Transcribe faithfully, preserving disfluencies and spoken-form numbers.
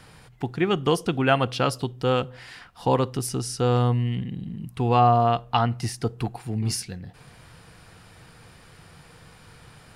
покриват доста голяма част от а, хората с а, това антистатукво мислене.